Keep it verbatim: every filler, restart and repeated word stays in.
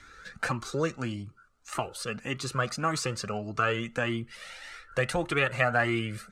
completely false. It, it just makes no sense at all. They they they talked about how they've